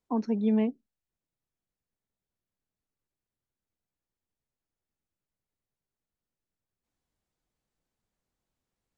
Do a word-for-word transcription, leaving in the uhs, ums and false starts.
entre guillemets.